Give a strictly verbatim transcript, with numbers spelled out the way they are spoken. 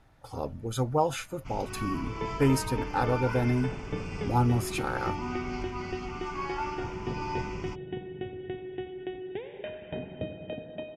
Club was a Welsh football team based in Abergavenny, Monmouthshire.